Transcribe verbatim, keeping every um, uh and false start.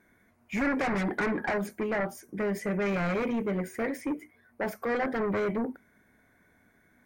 Juntament amb els pilots del servei aeri de l'exèrcit, l'escola també educa